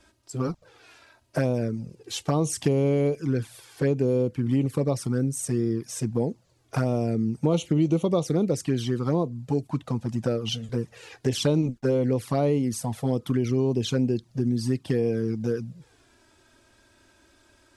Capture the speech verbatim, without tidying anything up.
Tu vois? Euh, je pense que le fait de publier une fois par semaine, c'est, c'est bon. Euh, moi, je publie deux fois par semaine parce que j'ai vraiment beaucoup de compétiteurs. J'ai des, des chaînes de lo-fi, ils s'en font tous les jours, des chaînes de, de musique, euh, de